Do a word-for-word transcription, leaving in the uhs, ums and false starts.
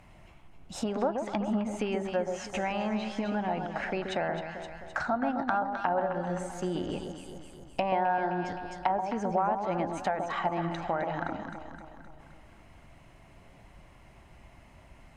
He looks and he sees this strange humanoid creature coming up out of the sea, and as he's watching, it starts heading toward him.